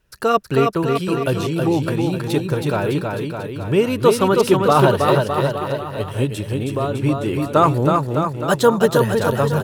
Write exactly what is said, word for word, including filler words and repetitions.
का प्लेटो की अजीबोगरीब चित्रकारी मेरी तो समझ के बाहर है। इन्हें जितनी बार भी देखता हूँ अचंभित रह जाता हूँ।